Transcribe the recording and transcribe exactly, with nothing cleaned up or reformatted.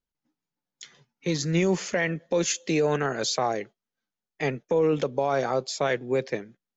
His new friend pushed the owner aside, and pulled the boy outside with him.